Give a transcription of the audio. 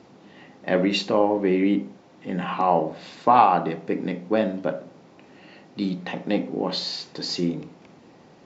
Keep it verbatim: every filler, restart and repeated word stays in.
Every store varied in how far their picnic went, but the technique was the same.